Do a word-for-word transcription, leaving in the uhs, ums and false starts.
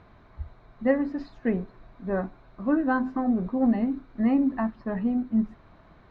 There is a street, the Rue Vincent de Gournay, named after him in St.